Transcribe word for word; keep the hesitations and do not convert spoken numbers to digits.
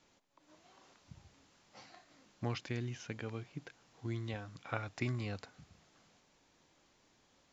может и алиса говорит хуйня а ты нет